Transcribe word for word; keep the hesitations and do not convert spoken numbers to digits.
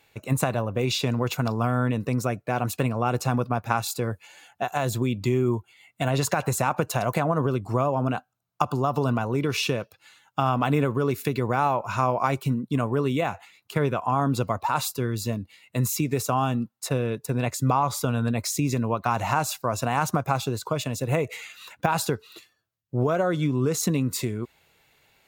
like Inside Elevation. We're trying to learn and things like that. I'm spending a lot of time with my pastor as we do. And I just got this appetite. Okay, I want to really grow. I want to up level in my leadership. Um, I need to really figure out how I can, you know, really, yeah, carry the arms of our pastors and and see this on to, to the next milestone and the next season of what God has for us. And I asked my pastor this question. I said, hey, Pastor, what are you listening to